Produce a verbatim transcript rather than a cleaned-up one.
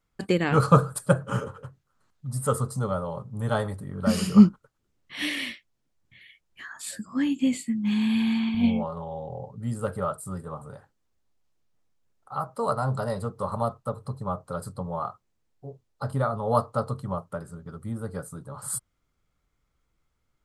テラ。実はそっちのがあの、狙い目というライブでは。すごいですね。もうあの、ビーズだけは続いてますね。あとはなんかね、ちょっとハマった時もあったら、ちょっともう、お、諦め、あの、終わった時もあったりするけど、ビーズだけは続いてます。